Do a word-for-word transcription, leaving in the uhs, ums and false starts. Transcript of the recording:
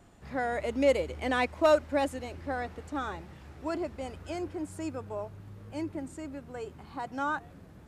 Kerr admitted, and I quote President Kerr at the time, would have been inconceivable, inconceivably had not